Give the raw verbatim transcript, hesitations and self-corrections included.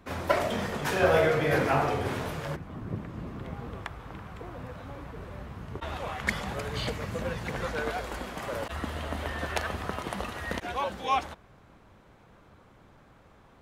You said it like it would be an accomplishment.